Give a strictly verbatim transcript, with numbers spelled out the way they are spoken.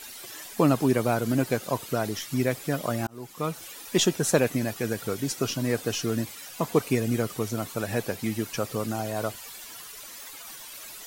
Holnap újra várom Önöket aktuális hírekkel, ajánlókkal, és hogyha szeretnének ezekről biztosan értesülni, akkor kérem iratkozzanak fel a Hetek YouTube csatornájára.